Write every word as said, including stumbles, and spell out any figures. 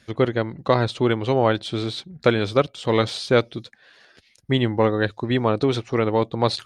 kõrgem kahes suurimas omavalitsuses Tallinnas ja Tartus olles seatud miinimumpalgaga ehk kui viimane tõuseb, suurendab automaatselt